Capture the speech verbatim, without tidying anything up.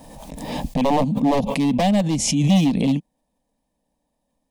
Pero los, los que van a decidir el